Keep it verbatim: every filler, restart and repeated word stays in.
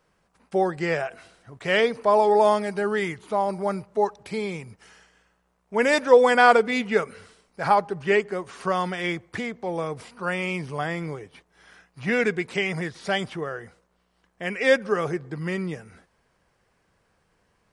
forget. Okay, follow along and to read Psalm one fourteen. When Israel went out of Egypt, the house of Jacob, from a people of strange language, Judah became his sanctuary, and Israel his dominion.